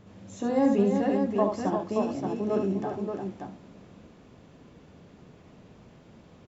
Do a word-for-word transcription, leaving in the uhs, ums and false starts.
Soyabean pork satay and pulut hitam.